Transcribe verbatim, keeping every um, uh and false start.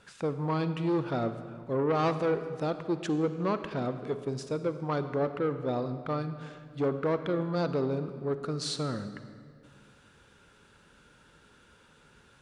the mind you have, or rather that which you would not have if instead of my daughter Valentine, your daughter Madeline were concerned.